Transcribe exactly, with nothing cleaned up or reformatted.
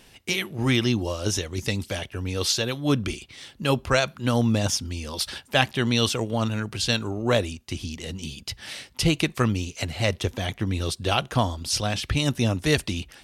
It really was everything Factor Meals said it would be. No prep, no mess meals. Factor Meals are one hundred percent ready to heat and eat. Take it from me and head to factor meals dot com slash pantheon fifty